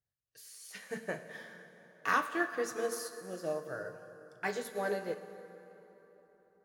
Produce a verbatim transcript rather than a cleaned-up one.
After Christmas was over, I just wanted it